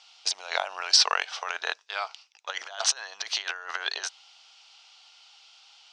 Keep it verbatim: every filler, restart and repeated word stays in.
is to be like, I'm really sorry for what I did. Yeah. Like, that's an indicator of it is